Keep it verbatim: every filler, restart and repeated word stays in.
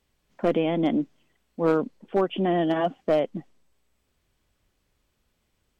put in, and we're fortunate enough that